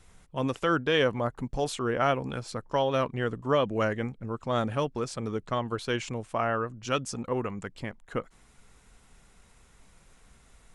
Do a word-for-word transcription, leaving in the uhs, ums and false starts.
On the third day of my compulsory idleness, I crawled out near the grub wagon and reclined helpless under the conversational fire of Judson Odom, the camp cook.